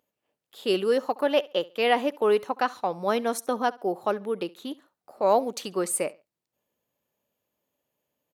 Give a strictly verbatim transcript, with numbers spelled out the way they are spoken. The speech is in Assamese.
খেলুৱৈসকলে একেৰাহে কৰি থকা সময় নষ্ট হোৱা কৌশলবোৰ দেখি খং উঠি গৈছে।